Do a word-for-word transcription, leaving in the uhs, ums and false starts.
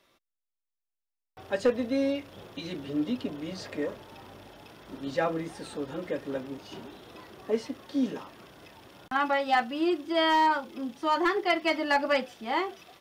अच्छा दीदी, ये भिंडी के बीज के बीजावरी से शोधन के लगे ऐसे की लाभ? हाँ भैया, बीज शोधन करके जो लगबे छिए